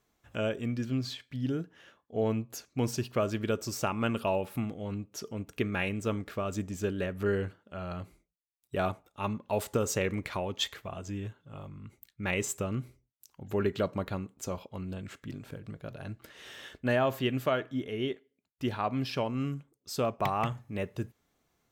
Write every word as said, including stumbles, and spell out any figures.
äh, in diesem Spiel und muss sich quasi wieder zusammenraufen und, und gemeinsam quasi diese Level äh, ja, am, auf derselben Couch quasi ähm, meistern. Obwohl ich glaube, man kann es auch online spielen, fällt mir gerade ein. Naja, auf jeden Fall, E A, die haben schon so ein paar nette